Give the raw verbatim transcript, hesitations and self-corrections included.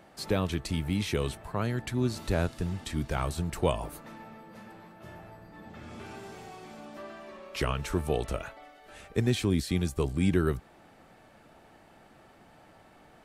nostalgia T V shows prior to his death in two thousand twelve. John Travolta, initially seen as the leader of